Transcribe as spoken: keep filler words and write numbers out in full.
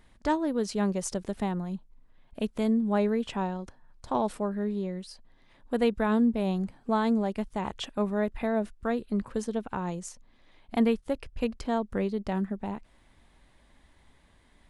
Dolly was youngest of the family, a thin, wiry child, tall for her years, with a brown bang lying like a thatch over a pair of bright, inquisitive eyes, and a thick pigtail braided down her back.